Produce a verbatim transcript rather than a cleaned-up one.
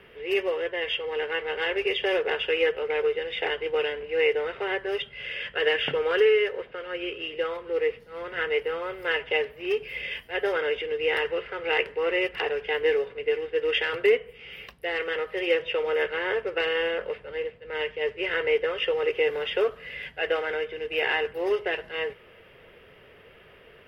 یه واقعه در شمال غرب و غرب کشور و بخش‌هایی از آذربایجان شرقی بارندگی و ادامه خواهد داشت و در شمال استان‌های ایلام، لرستان، همدان، مرکزی و دامنه‌های جنوبی اهواز هم رگبار پراکنده رخ میده. روز دوشنبه در مناطقی از شمال غرب و استان‌های مثل مرکزی، همدان، شمال کرمانشاه و دامنه‌های جنوبی البرز در